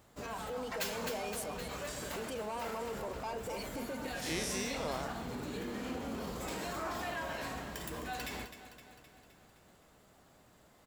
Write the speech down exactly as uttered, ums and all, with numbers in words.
Ah, únicamente a eso. Viste que vamos a armarlo por parte. Sí, sí, va.